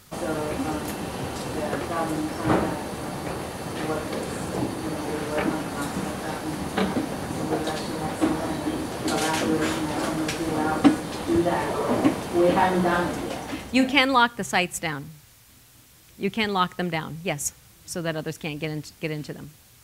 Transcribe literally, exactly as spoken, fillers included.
So um, the problem contact workers, you know, we work on constant problem. So we'd like to have some kind of collaboration that will allow us to do that. We haven't done it yet. You can lock the sites down. You can lock them down, yes, so that others can't get, in, get into them.